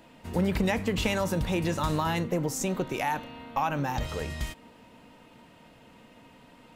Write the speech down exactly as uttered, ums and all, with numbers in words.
When you connect your channels and pages online, they will sync with the app automatically.